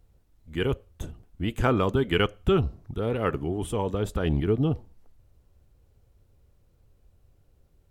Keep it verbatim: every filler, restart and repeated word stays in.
Grøtt. Vi kaller det grøtte, der elvåsa hadde ei steingrunne.